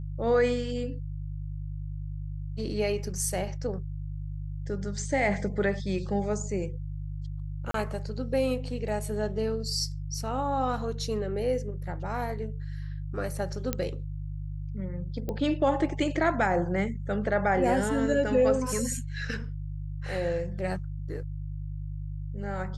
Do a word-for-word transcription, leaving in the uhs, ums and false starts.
Oi, E, e aí, tudo certo? tudo certo por aqui com você? Ah, tá tudo bem aqui, graças a Deus. Só a rotina mesmo, trabalho, mas tá tudo bem. Hum, que, o que importa é que tem trabalho, né? Estamos Graças trabalhando, a estamos Deus. conseguindo. É, Graças a Deus. não,